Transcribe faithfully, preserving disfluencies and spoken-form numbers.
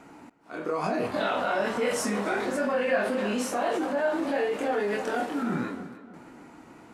Er det bra her? Ja, det er helt supert. Jeg skal bare gjøre for lys der, men det klarer ikke å vet du.